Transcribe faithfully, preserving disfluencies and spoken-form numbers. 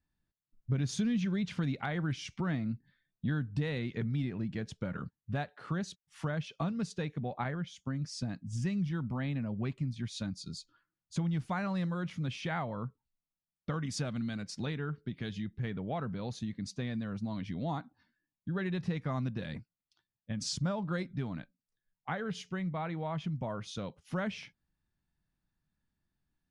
But as soon as you reach for the Irish Spring, your day immediately gets better. That crisp, fresh, unmistakable Irish Spring scent zings your brain and awakens your senses. So when you finally emerge from the shower, thirty-seven minutes later, because you pay the water bill so you can stay in there as long as you want, you're ready to take on the day. And smell great doing it. Irish Spring Body Wash and Bar Soap. Fresh,